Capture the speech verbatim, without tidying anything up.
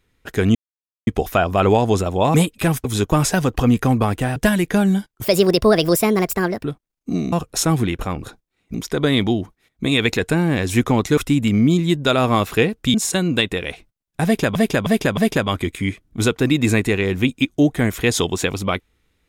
reconnu pour faire valoir vos avoirs. Mais quand vous pensez à votre premier compte bancaire, dans l'école, là, vous faisiez vos dépôts avec vos scènes dans la petite enveloppe. Là, or, sans vous les prendre. C'était bien beau. Mais avec le temps, à ce vieux compte-là coûtait des milliers de dollars en frais puis une scène d'intérêt. Avec la, avec, la, avec, la, avec la banque Q, vous obtenez des intérêts élevés et aucun frais sur vos services bancaires.